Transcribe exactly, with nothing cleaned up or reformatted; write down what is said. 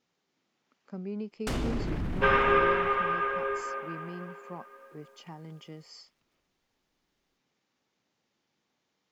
Communications with North Korean counterparts remain fraught with challenges.